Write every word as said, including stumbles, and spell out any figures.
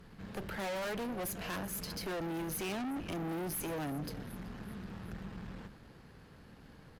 The priority was passed to a museum in New Zealand.